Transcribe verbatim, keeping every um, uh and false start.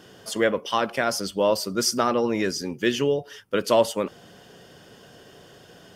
So we have a podcast as well. So this not only is in visual, but it's also an